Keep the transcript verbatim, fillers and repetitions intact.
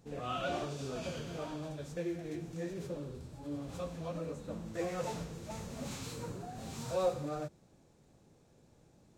Very, very, very some model of some